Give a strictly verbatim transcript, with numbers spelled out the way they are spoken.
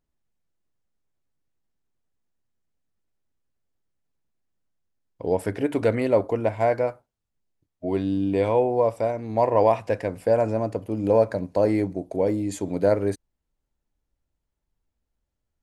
هو فكرته جميلة وكل حاجة، واللي هو فاهم مرة واحدة كان فعلا زي ما انت بتقول اللي هو كان طيب وكويس ومدرس.